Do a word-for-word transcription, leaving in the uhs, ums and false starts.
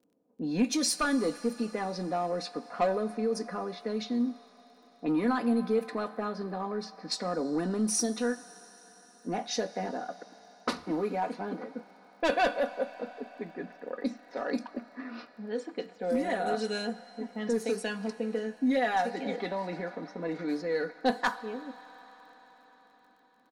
You just funded fifty thousand dollars for polo fields at College Station, and you're not going to give twelve thousand dollars to start a women's center? And that shut that up, and we got funded. It's a good story. Sorry. That is a good story. Yeah. Those are the, the kinds There's of things a, I'm hoping to Yeah, to that get. You can only hear from somebody who was there. Yeah.